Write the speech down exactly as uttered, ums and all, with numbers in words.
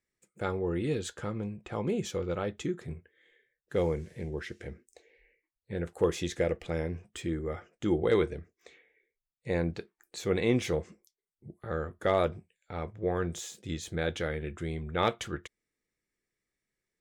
found where he is, come and tell me so that I too can go and, and worship him. And of course, he's got a plan to uh, do away with him. And so an angel, or God, uh, warns these magi in a dream not to return.